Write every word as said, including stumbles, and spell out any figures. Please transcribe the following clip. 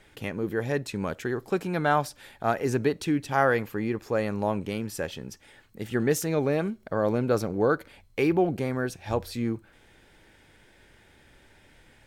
can't move your head too much, or you're clicking a mouse uh, is a bit too tiring for you to play in long game sessions. If you're missing a limb or a limb doesn't work, Able Gamers helps you